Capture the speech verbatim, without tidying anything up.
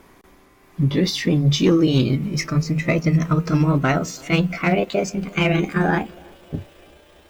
Industry in Jilin is concentrated on automobiles, train carriages and iron alloy.